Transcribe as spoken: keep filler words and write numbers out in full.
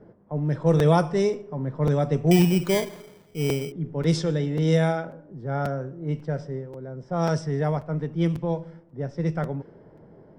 a un mejor debate, a un mejor debate público, eh, y por eso la idea ya hecha hace, o lanzada hace ya bastante tiempo de hacer esta convocatoria.